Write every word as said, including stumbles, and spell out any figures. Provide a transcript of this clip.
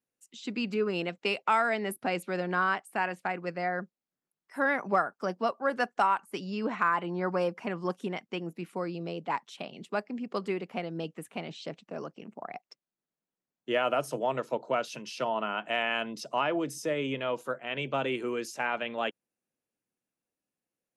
should be doing if they are in this place where they're not satisfied with their current work? Like, what were the thoughts that you had in your way of kind of looking at things before you made that change? What can people do to kind of make this kind of shift if they're looking for it? Yeah, that's a wonderful question, Shauna. And I would say, you know, for anybody who is having like